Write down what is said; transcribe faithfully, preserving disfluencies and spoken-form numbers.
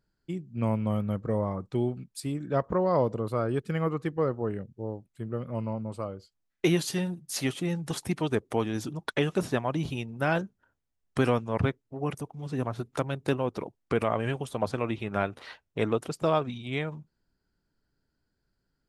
Y no, no, no he probado. ¿Tú sí has probado otro? O sea, ellos tienen otro tipo de pollo o simplemente, o no, no sabes. Ellos tienen, si ellos tienen dos tipos de pollo. Es uno- hay uno que se llama original, pero no recuerdo cómo se llama exactamente el otro. Pero a mí me gustó más el original. El otro estaba bien,